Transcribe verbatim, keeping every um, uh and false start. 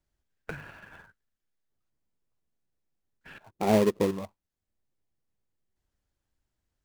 عارف والله.